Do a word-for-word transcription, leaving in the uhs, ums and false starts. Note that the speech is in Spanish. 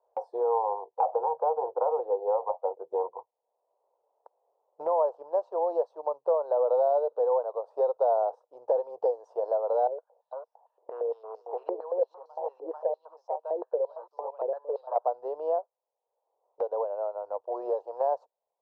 ¿Apenas acabas de entrar o ya llevas bastante tiempo? No, al gimnasio voy hace un montón, la verdad, pero bueno, con ciertas intermitencias, la verdad. Eh, que voy hace más de diez años total, pero bueno, estuve parando en la pandemia, donde bueno, no, no, no pude ir al gimnasio.